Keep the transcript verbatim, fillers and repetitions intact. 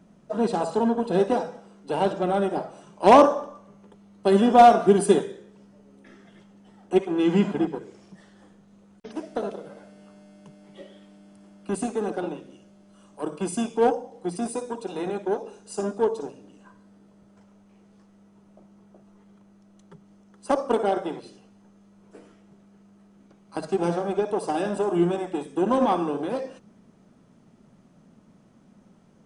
अपने शास्त्रों में कुछ है क्या जहाज बनाने का? और पहली बार फिर से एक नेवी खड़ी करी, किसी की नकल नहीं की और किसी को किसी से कुछ लेने को संकोच नहीं किया। सब प्रकार के विषय, आज की भाषा में कहे तो साइंस और ह्यूमैनिटीज दोनों मामलों में